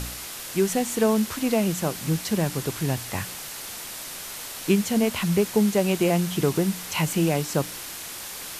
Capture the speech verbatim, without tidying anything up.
요사스러운 풀이라 해서 요초라고도 불렀다. 인천의 담배공장에 대한 기록은 자세히 알 수 없다.